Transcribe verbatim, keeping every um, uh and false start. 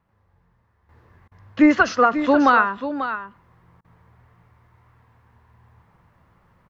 Ты сошла с ума!